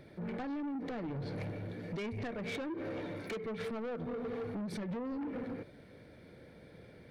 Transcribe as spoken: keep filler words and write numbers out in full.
Parlamentarios de esta región que por favor nos ayuden